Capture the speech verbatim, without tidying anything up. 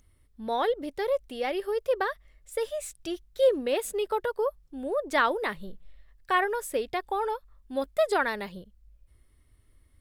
Mall ଭିତରେ ତିଆରି ହୋଇଥିବା ସେହି ଷ୍ଟିକି ମେସ୍ ନିକଟକୁ ମୁଁ ଯାଉନାହିଁ, କାରଣ ସେଇଟା କ'ଣ ମୋତେ ଜଣାନାହିଁ।